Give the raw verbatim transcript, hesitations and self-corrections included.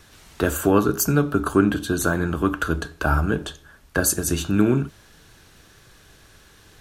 Der Vorsitzende begründete seinen Rücktritt damit, dass er sich nun